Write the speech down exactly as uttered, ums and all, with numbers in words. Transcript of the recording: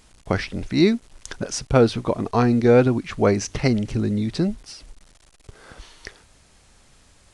Question for you. Let's suppose we've got an iron girder which weighs ten kilonewtons.